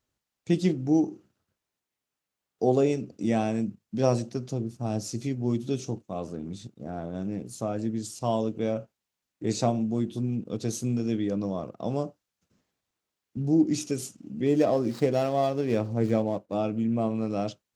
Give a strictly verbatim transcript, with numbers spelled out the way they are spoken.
Peki bu olayın yani birazcık da tabii felsefi boyutu da çok fazlaymış. Yani hani sadece bir sağlık veya yaşam boyutunun ötesinde de bir yanı var. Ama bu işte s- belli al- şeyler vardır ya, hacamatlar bilmem neler.